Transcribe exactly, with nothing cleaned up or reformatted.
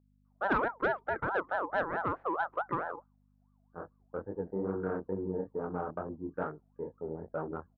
Parece que tiene una técnica que se llama bungee jump, que es como esta, una